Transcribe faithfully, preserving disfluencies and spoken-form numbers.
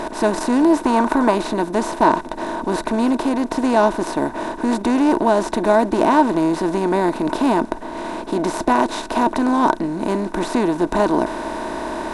So soon as the information of this fact was communicated to the officer whose duty it was to guard the avenues of the American camp, he dispatched Captain Lawton in pursuit of the peddler.